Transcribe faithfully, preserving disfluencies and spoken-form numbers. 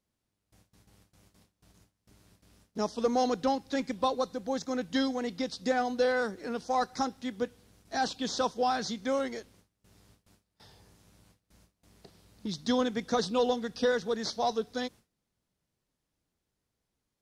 Now, for the moment, don't think about what the boy's going to do when he gets down there in the far country, but ask yourself, why is he doing it? He's doing it because he no longer cares what his father thinks.